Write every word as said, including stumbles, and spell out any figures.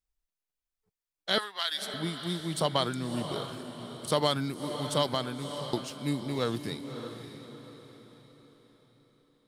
Everybody's we we we talk about a new rebuild. We talk about a new we talk about a new coach, new new everything.